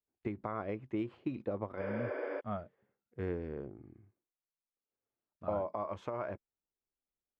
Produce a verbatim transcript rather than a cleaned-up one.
det er bare ikke, det er ikke helt op at rende. Nej. Øh, Nej. Og, og, og så er